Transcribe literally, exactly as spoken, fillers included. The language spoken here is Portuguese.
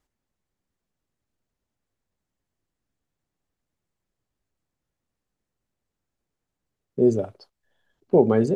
Exato. Pô, mas é